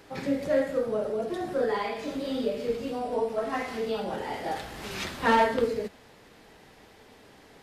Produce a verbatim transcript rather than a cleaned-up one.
这这次我我这次来天津也是济公活佛他指点我来的，他就是。